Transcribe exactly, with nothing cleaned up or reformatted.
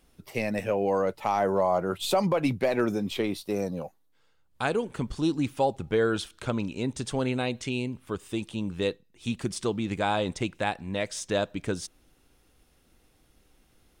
a Tannehill or a Tyrod or somebody better than Chase Daniel. I don't completely fault the Bears coming into twenty nineteen for thinking that he could still be the guy and take that next step, because